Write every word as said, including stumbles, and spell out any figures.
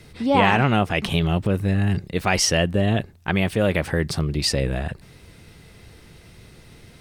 Yeah. Yeah, I don't know if I came up with that. If I said that. I mean, I feel like I've heard somebody say that.